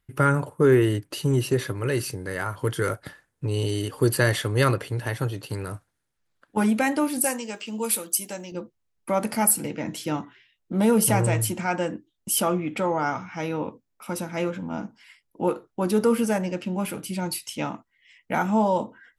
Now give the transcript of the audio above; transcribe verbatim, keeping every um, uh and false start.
一般会听一些什么类型的呀？或者你会在什么样的平台上去听呢？我一般都是在那个苹果手机的那个 Broadcast 里边听，没有下载其嗯，他的小宇宙啊，还有好像还有什么，我我就都是在那个苹果手机上去听。然后